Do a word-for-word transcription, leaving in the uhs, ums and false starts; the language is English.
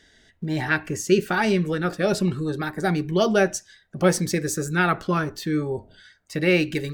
Someone who is makazami bloodlets, the Poskim say this does not apply to today, giving